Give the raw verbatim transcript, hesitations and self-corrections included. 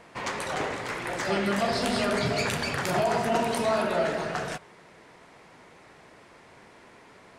When your muscles are tight, the hormones lie right.